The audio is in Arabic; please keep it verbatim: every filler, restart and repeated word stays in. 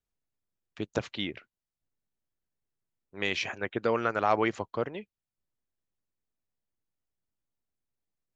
في التفكير. ماشي، احنا كده قلنا نلعبه ايه؟ فكرني.